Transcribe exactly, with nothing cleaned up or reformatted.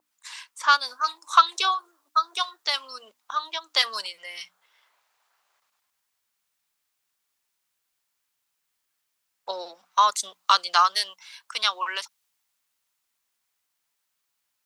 사는 환 환경 환경 때문 환경 때문이네. 어. 아 진 아니 나는 그냥 원래